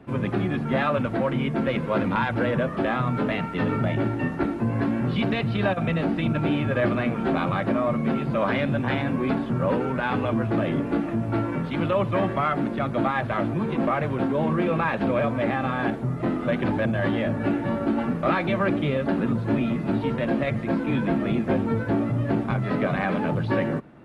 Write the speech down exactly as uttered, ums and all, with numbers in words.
was the cutest gal in the forty-eight states, while them high-bred, up-down, fancy little bands. She said she loved me, and it seemed to me that everything was about like it ought to be. So hand in hand, we strolled down Lover's Lane. She was oh so far from a chunk of ice. Our smooching party was going real nice, so help me, Hannah, I could have been there yet. But I give her a kiss, a little squeeze, and she said, Tex, excuse me, please, but I'm just gonna have another cigarette.